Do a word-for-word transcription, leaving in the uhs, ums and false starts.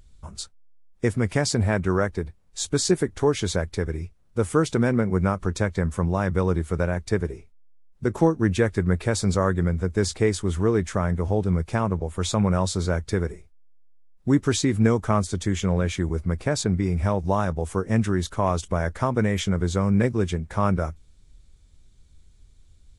If McKesson had directed specific tortious activity, the First Amendment would not protect him from liability for that activity. The court rejected McKesson's argument that this case was really trying to hold him accountable for someone else's activity. We perceive no constitutional issue with McKesson being held liable for injuries caused by a combination of his own negligent conduct